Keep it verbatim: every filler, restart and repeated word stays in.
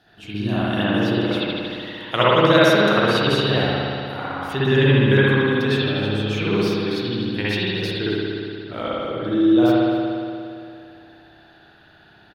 Tu vis un un métier passion. Alors au-delà de ça, tu as réussi aussi à à fédérer une belle communauté sur les réseaux sociaux. C'est aussi une réussite parce que, heu, la